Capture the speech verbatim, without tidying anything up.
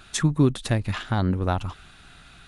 Too good to take a hand without a